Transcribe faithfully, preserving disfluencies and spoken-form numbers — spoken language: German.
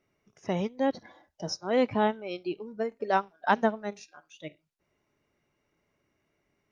verhindert, dass neue Keime in die Umwelt gelangen und andere Menschen anstecken.